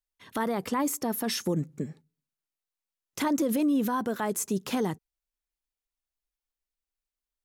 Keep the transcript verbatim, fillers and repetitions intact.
war der Kleister verschwunden. Tante Winnie war bereits die Keller